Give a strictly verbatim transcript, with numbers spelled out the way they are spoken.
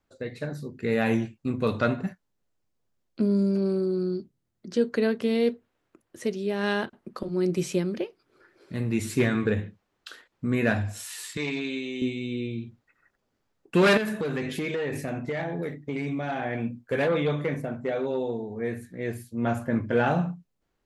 fechas o qué hay importante? Mm, yo creo que sería como en diciembre. En diciembre. Mira, si tú eres pues de Chile, de Santiago, el clima, en- creo yo que en Santiago es, es más templado.